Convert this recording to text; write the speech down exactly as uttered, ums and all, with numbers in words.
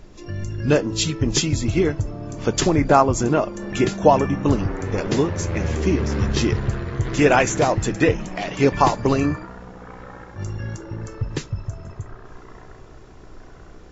Nothing cheap and cheesy here. For twenty dollars and up, get quality bling that looks and feels legit. Get iced out today at Hip Hop Bling.